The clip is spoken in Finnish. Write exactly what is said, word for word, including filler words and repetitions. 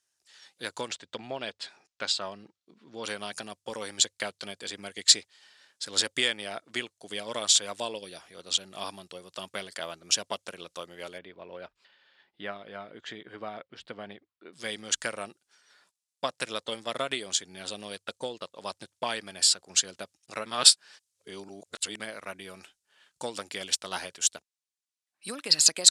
Ja konstit on monet. Tässä on vuosien aikana poroihmiset käyttäneet esimerkiksi sellaisia pieniä vilkkuvia oransseja valoja, joita sen ahman toivotaan pelkäävän, tämmöisiä patterilla toimivia L E D-valoja. Ja, ja yksi hyvä ystäväni vei myös kerran patterilla toimivan radion sinne ja sanoi, että koltat ovat nyt paimenessa, kun sieltä Ranas radion koltankielistä lähetystä. Julkisessa keskustelussa